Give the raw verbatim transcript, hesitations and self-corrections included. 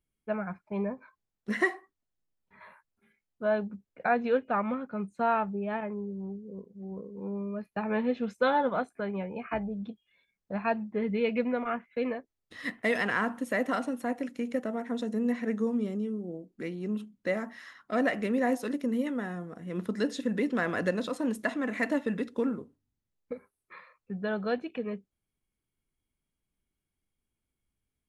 ده معفنة. فقعد يقول طعمها كان صعب يعني و- و- وما استحملهاش، واستغرب اصلا يعني ايه حد يجيب لحد هدية جبنة معفنة. ايوه، انا قعدت ساعتها اصلا ساعه الكيكه، طبعا احنا مش عايزين نحرجهم يعني وجايين بتاع. اه لا جميل، عايز اقولك ان هي ما ما- هي ما فضلتش في البيت، ما, ما قدرناش اصلا نستحمل ريحتها في البيت كله. الدرجة دي كانت